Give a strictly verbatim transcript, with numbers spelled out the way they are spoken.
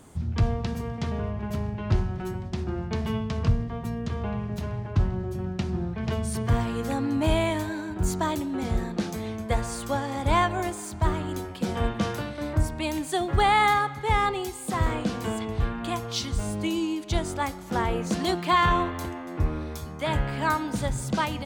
Spider-Man, Spider-Man does whatever a spider can. Spins a web any size, catches thieves just like flies. Look out, there comes a spider.